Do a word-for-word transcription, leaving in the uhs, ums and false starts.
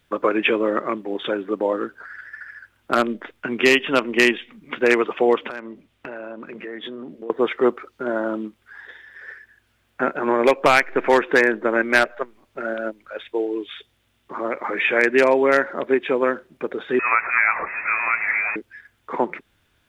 about each other on both sides of the border. And engaging, I've engaged today was the fourth time um, engaging with this group. Um, and when I look back, the first day that I met them, um, I suppose how, how shy they all were of each other, but to see